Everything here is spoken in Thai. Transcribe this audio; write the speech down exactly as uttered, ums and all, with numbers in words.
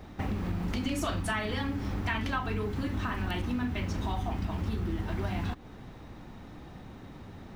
จริงๆสนใจเรื่องการที่เราไปดูพืชพันธุ์อะไรที่มันเป็นเฉพาะของท้องถิ่นอยู่แล้วด้วยค่ะ